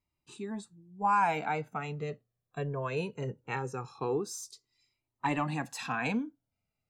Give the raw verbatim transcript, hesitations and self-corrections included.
Here's why I find it annoying. And as a host, I don't have time